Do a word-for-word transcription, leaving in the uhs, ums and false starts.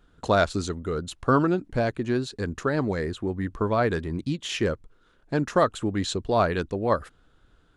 classes of goods, permanent packages and tramways will be provided in each ship, and trucks will be supplied at the wharf.